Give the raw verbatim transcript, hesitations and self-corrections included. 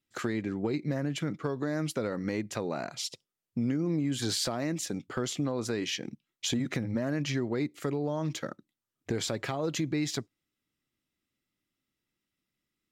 created weight management programs that are made to last. Noom uses science and personalization so you can manage your weight for the long term. Their psychology-based approach